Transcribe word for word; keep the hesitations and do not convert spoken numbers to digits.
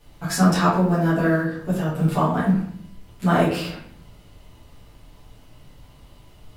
on top of one another without them falling. Like,